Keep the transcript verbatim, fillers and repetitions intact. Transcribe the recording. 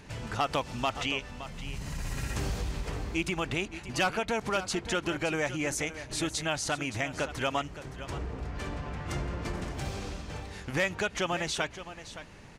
ঘাতক মাতৃয়ে ইতিমধ্যে জাকাৰ্টাৰ পৰা চিত্ৰদুৰ্গালৈ আহি আছে সূচনাৰ স্বামী ভেংকটৰমণ ভেংকটৰমণে